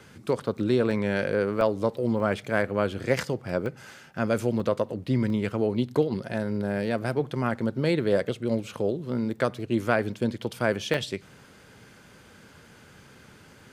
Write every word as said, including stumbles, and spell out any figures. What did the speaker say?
Toch dat leerlingen uh, wel dat onderwijs krijgen waar ze recht op hebben. En wij vonden dat dat op die manier gewoon niet kon. En uh, ja, we hebben ook te maken met medewerkers bij ons op school in de categorie vijfentwintig tot vijfenzestig.